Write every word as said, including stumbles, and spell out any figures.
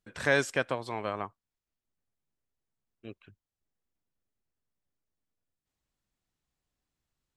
treize, quatorze ans vers là. Donc,